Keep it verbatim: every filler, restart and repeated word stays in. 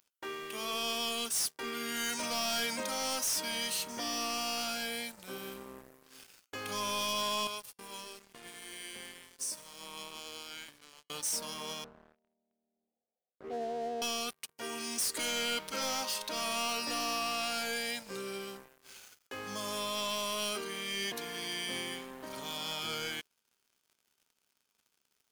das Blümlein, das ich meine, davon Jesaja sagt. Hat uns gebracht alleine, Marie, die